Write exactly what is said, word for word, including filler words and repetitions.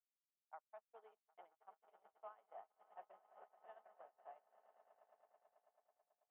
Our press release and accompanying slide deck have been posted on our website.